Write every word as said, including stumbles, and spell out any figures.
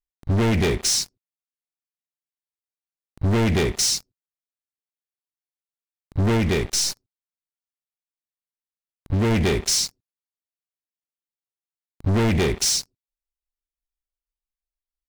radix, radix, radix, radix, radix,